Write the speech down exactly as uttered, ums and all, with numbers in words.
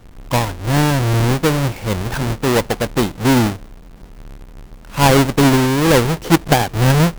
ก่อนหน้านี้ก็ยังเห็นทำตัวปกติดีใครจะไปรู้เลยว่าคิดแบบนั้น